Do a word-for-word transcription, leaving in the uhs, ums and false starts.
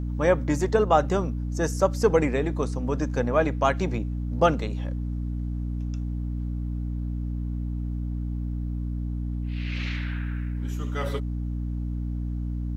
वहीं अब डिजिटल माध्यम से सबसे बड़ी रैली को संबोधित करने वाली पार्टी भी बन गई है। विश्व का